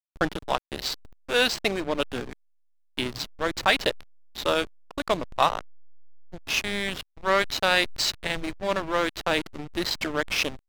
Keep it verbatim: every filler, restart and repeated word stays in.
printed like this, first thing we want to do is rotate it. So click on the button, choose rotate, and we want to rotate in this direction